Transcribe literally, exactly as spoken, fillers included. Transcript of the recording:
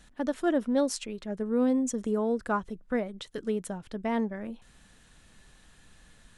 At the foot of Mill Street are the ruins of the old Gothic bridge that leads off to Banbury.